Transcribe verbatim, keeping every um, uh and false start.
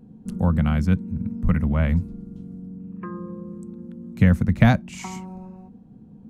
organize it, and put it away. Care for the catch.